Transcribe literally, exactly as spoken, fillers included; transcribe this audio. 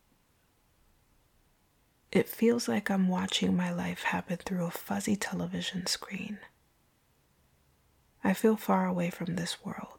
It feels like I'm watching my life happen through a fuzzy television screen. I feel far away from this world.